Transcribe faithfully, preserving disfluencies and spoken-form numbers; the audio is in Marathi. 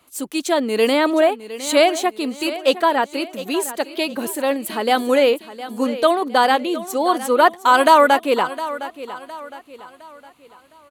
चुकीच्या निर्णयामुळे शेअरच्या किमतीत एका रात्रीत वीस टक्के घसरण झाल्यामुळे गुंतवणूकदारांनी जोरजोरात आरडाओरडा केला.